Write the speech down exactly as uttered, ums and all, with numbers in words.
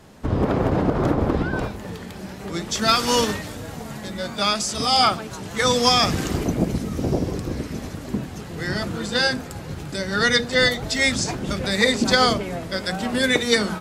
We travel in the Dar es Salaam, Gilwa. We represent the hereditary chiefs of the Hijau and the community of